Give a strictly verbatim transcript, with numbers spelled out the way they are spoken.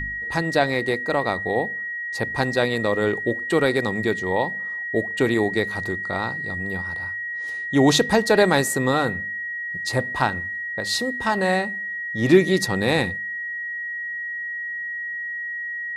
판장에게 끌어가고 재판장이 너를 옥졸에게 넘겨주어 옥졸이 옥에 가둘까 염려하라. 이 오십팔 절의 말씀은 재판, 그러니까 심판에 이르기 전에